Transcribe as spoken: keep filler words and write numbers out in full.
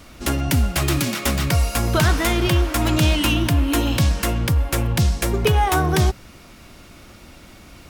Подари мне лилии белые.